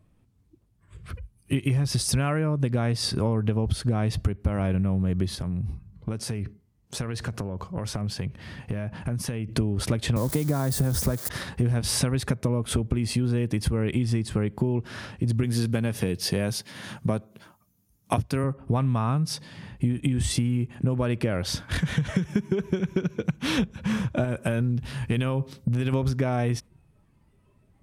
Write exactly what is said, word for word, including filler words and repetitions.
it has a scenario. The guys or DevOps guys prepare, I don't know, maybe some, let's say, service catalog or something, yeah, and say to Slack channel, okay guys, you have Slack, you have service catalog, so please use it. It's very easy, it's very cool, it brings us benefits, yes. But after one month, you you see nobody cares, uh, and you know the DevOps guys